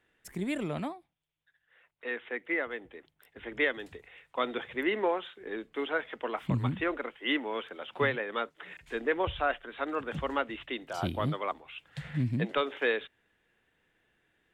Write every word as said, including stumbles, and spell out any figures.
escribirlo, ¿no? Efectivamente, efectivamente. Cuando escribimos, eh, tú sabes que por la formación uh-huh. que recibimos en la escuela y demás, tendemos a expresarnos de forma distinta sí. a cuando hablamos. Uh-huh. Entonces,